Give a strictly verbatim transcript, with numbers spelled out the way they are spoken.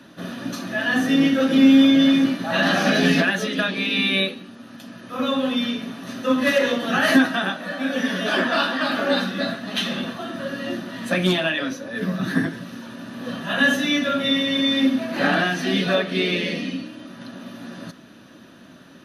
悲しい時悲しい時子供に時計を取られた先にやられましたね。悲しい時悲しい時